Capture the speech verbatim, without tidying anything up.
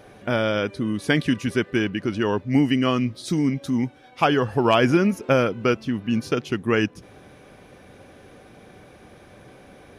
uh, to thank you, Giuseppe, because you're moving on soon to higher horizons, uh, but you've been such a great